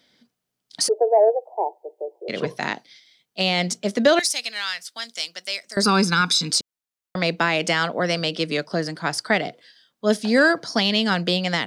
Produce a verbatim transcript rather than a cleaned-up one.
So there's always a cost associated with that. And if the builder's taking it on, it's one thing, but they, there's always an option to, or may buy it down, or they may give you a closing cost credit. Well, if you're planning on being in that